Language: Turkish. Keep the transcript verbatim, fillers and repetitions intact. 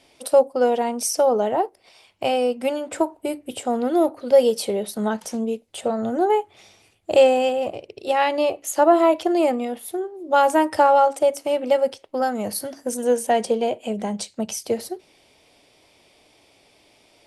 Ortaokul öğrencisi olarak e, günün çok büyük bir çoğunluğunu okulda geçiriyorsun. Vaktinin büyük bir çoğunluğunu ve e, yani sabah erken uyanıyorsun. Bazen kahvaltı etmeye bile vakit bulamıyorsun. Hızlı hızlı acele evden çıkmak istiyorsun.